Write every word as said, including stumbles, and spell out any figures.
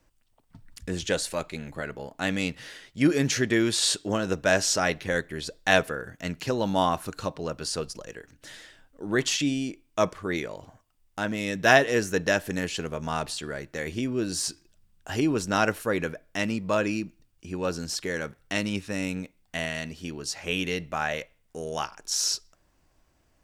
is just fucking incredible. I mean, you introduce one of the best side characters ever and kill him off a couple episodes later. Richie Aprile. I mean, that is the definition of a mobster right there. He was he was not afraid of anybody. He wasn't scared of anything, and he was hated by lots.